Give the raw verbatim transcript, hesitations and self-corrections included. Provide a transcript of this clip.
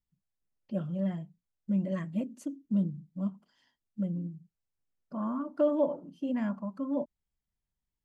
kiểu như là mình đã làm hết sức mình, đúng không? Mình có cơ hội, khi nào có cơ hội